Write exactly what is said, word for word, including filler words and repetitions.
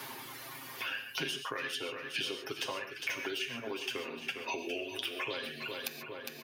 This crater is of the type traditionally termed a walled plain.